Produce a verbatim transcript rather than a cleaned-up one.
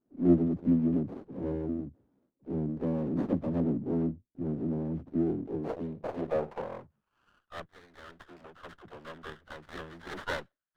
moving into new units, um, and uh, stuff I haven't really, you know, in the last year or so about uh, operating down to a more comfortable number of drones. If that